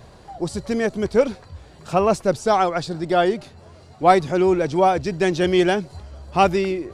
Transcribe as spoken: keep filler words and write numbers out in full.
وستمئة متر خلصتها بساعة وعشر دقائق. وايد حلو، الأجواء جدا جميلة. هذه